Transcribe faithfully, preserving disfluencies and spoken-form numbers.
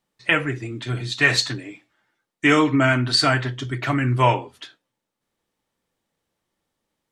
everything to his destiny, the old man decided to become involved.